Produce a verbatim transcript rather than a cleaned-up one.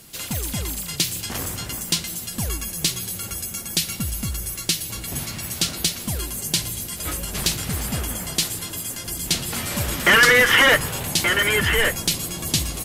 Enemy is hit! Enemy is hit!